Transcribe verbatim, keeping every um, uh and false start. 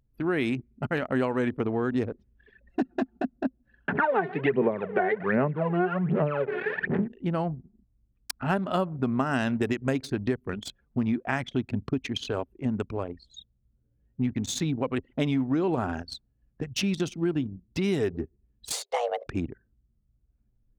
three. Are, are y'all ready for the word yet? I like to give a lot of background, don't I? Uh, you know, I'm of the mind that it makes a difference when you actually can put yourself in the place. You can see what, and you realize that Jesus really did stay with Peter.